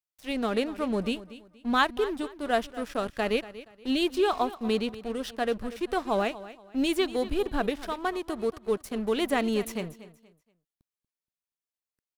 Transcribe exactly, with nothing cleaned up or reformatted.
শ্রী নরেন্দ্র মোদী মার্কিন যুক্তরাষ্ট্র সরকারের লিজিয়ঁ অফ মেরিট পুরস্কারে ভূষিত হওয়ায় নিজে গভীরভাবে সম্মানিত বোধ করছেন বলে জানিয়েছেন।